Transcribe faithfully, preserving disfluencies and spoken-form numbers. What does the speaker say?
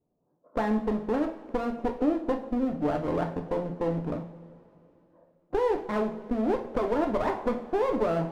S-a întâmplat ceea ce însăși nu voia să se întâmple. Tu ai știut că ea vrea să fugă.